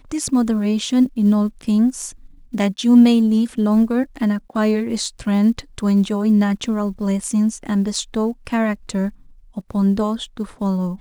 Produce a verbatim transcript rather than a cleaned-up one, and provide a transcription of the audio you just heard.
Practice moderation in all things, that you may live longer and acquire strength to enjoy natural blessings and bestow character upon those to follow.